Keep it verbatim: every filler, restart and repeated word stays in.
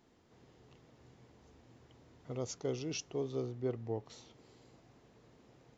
расскажи что за sberbox